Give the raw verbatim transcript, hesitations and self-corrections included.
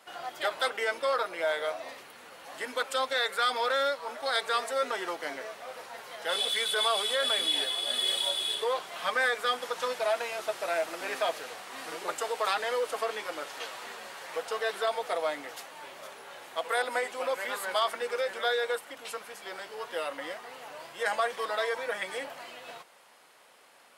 अच्छा। जब तक डीएम का ऑर्डर नहीं आएगा। जिन बच्चों के एग्जाम हो रहे हैं उनको एग्जाम से नहीं रोकेंगे, चाहे उनकी फीस जमा हुई है नहीं हुई है। तो हमें एग्जाम तो बच्चों को कराने ही है, सब कराए अपने मेरे हिसाब से। तो बच्चों को पढ़ाने में वो सफ़र नहीं करना चाहिए, बच्चों के एग्जाम वो करवाएंगे। अप्रैल मई जून वो फीस माफ़ नहीं करे, जुलाई अगस्त की ट्यूशन फीस लेने को वो तैयार नहीं है। ये हमारी दो लड़ाई अभी रहेंगी।